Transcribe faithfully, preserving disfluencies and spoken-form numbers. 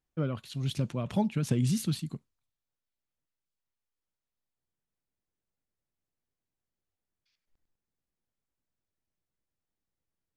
alors qu'ils sont juste là pour apprendre, tu vois, ça existe aussi, quoi.